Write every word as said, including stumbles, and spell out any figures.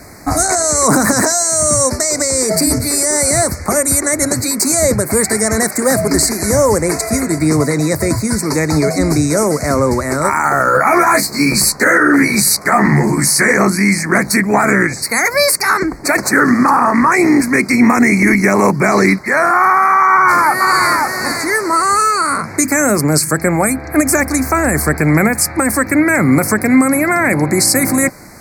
Oh, baby, T G I F, party night in the G T A. But first I got an F two F with the C E O at H Q to deal with any F A Qs regarding your M B O, LOL. Arr, alas ye scurvy scum who sails these wretched waters. Scurvy scum? Shut your maw, mine's making money, you yellow-bellied. Ah! Shut your maw. Because, Miss Frickin' White, in exactly five frickin' minutes, my frickin' men, the frickin' money, and I will be safely...